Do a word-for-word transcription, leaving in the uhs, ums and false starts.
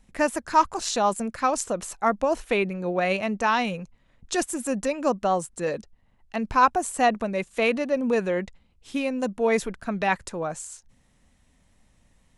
because the cockle shells and cowslips are both fading away and dying, just as the dingle bells did, and Papa said when they faded and withered, he and the boys would come back to us.